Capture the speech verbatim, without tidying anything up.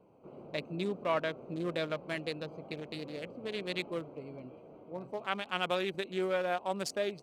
like new product, new development in the security area. It's very, very good event. Wonderful. And I believe that you were uh, on the stage